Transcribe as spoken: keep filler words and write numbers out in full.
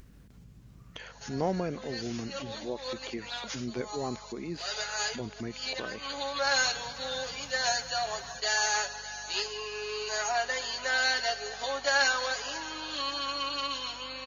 No man or woman is worth the tears, and the one who is won't make you cry.